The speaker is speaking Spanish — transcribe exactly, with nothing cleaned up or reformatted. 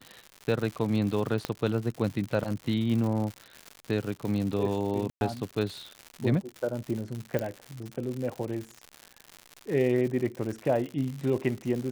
Te recomiendo resto pues las de Quentin Tarantino, te recomiendo Este resto man, pues, dime. Quentin Tarantino es un crack, es de los mejores eh, directores que hay. Y lo que entiendo es